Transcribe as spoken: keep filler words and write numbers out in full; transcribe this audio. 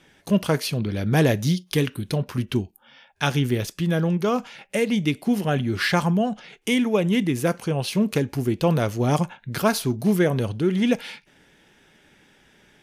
contraction de la maladie quelque temps plus tôt. Arrivée à Spinalonga, elle y découvre un lieu charmant, éloigné des appréhensions qu'elle pouvait en avoir grâce au gouverneur de l'île